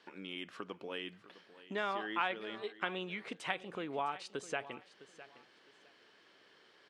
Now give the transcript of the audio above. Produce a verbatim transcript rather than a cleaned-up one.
need for the Blade no, series, I, really. I mean, you could technically watch the second